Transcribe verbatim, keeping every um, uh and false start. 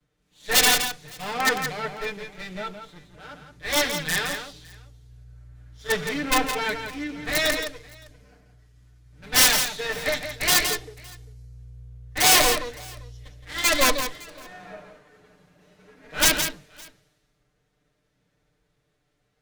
set up bar, Martin came up, said, not there now. Said, you look like you had it. The mouse said, had it, had it, had it, had it.